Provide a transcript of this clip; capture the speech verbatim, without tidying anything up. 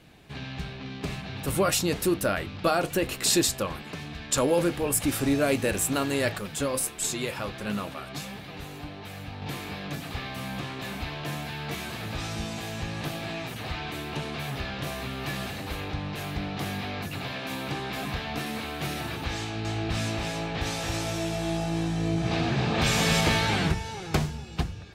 To właśnie tutaj Bartek Krzysztoń, czołowy polski freerider znany jako Joss, przyjechał trenować.